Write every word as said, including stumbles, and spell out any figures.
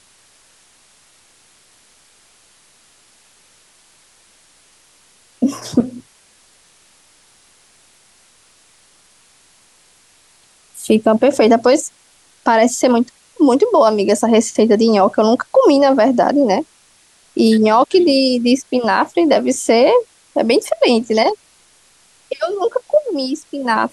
Fica perfeita. Pois parece ser muito, muito boa, amiga, essa receita de nhoque. Eu nunca comi, na verdade, né? E nhoque de, de espinafre deve ser é bem diferente, né? Eu nunca comi espinafre